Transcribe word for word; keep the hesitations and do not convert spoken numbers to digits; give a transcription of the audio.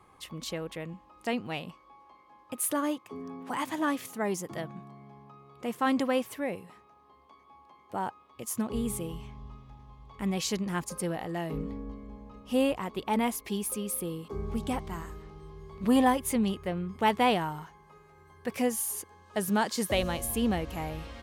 from children, don't we? It's like whatever life throws at them, they find a way through. But it's not easy, and they shouldn't have to do it alone. Here at the N S P C C, we get that. We like to meet them where they are, because as much as they might seem okay,